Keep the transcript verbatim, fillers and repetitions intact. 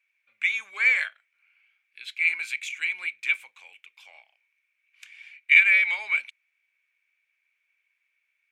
beware. This game is extremely difficult to call. In a moment,